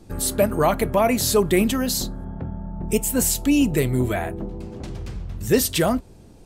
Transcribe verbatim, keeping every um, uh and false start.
Spent rocket bodies so dangerous? It's the speed they move at. This junk